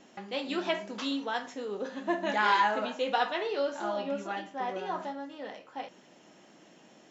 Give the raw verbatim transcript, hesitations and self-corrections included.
then you have to be one too to be safe but apparently you also you also is lah I think your family like quite